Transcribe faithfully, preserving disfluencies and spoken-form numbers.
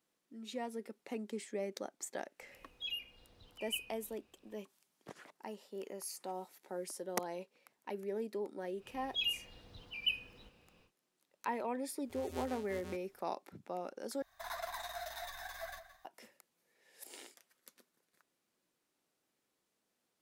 And she has like a pinkish red lipstick. This is like the... I hate this stuff personally. I really don't like it. I honestly don't want to wear makeup, but that's what...